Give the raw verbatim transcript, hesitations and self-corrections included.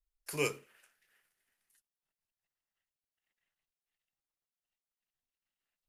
Klı.